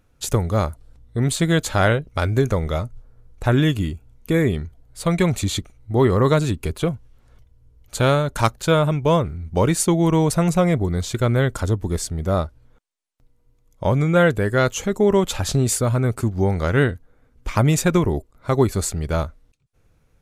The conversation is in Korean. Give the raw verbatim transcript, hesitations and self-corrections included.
치던가 음식을 잘 만들던가 달리기, 게임, 성경 지식 뭐 여러 가지 있겠죠? 자, 각자 한번 머릿속으로 상상해보는 시간을 가져보겠습니다. 어느 날 내가 최고로 자신 있어 하는 그 무언가를 밤이 새도록 하고 있었습니다.